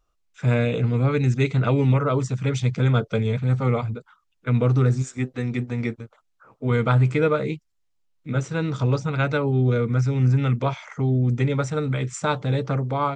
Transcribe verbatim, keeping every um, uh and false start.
فالموضوع بالنسبه لي كان اول مره، اول سفريه، مش هنتكلم على التانيه، خلينا في اول واحده. كان برضو لذيذ جدا جدا جدا. وبعد كده بقى ايه، مثلا خلصنا الغدا ومثلا ونزلنا البحر، والدنيا مثلا بقت الساعه تلاتة اربعة